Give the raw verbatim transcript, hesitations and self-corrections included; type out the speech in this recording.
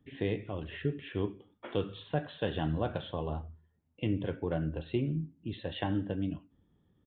Fer el xup-xup tot sacsejant la cassola entre quaranta-cinc i seixanta minuts.